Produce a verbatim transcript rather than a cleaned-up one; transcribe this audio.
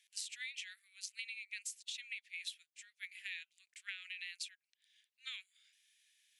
The stranger, who was leaning against the chimney-piece with drooping head, looked round and answered, "No."